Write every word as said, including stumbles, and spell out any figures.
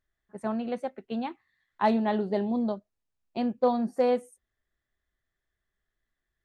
que sea una iglesia pequeña, hay una luz del mundo. Entonces,